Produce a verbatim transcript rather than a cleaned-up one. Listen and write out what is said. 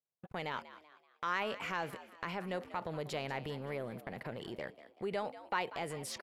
point out, I have I have no problem with Jay and I being real in front of Kona either. We don't fight as in